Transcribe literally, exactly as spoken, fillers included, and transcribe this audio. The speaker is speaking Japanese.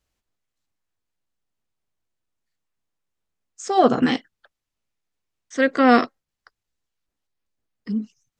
そうだね。それか、ん